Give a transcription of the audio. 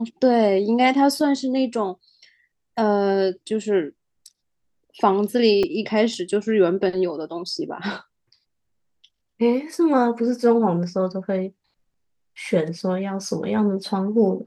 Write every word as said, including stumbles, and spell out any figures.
对，应该它算是那种，呃，就是房子里一开始就是原本有的东西吧。诶，是吗？不是装潢的时候都会选说要什么样的窗户